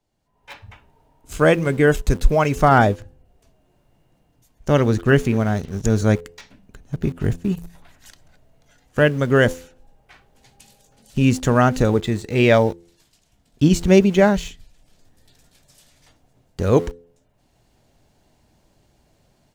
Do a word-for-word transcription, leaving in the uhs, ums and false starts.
Fred McGriff to twenty-five. Thought it was Griffey when I... It was like... Could that be Griffey? Fred McGriff. He's Toronto, which is A L East, maybe, Josh? Dope.